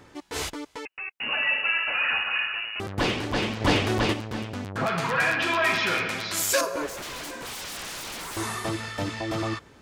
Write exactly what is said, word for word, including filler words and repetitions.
Congratulations! Super!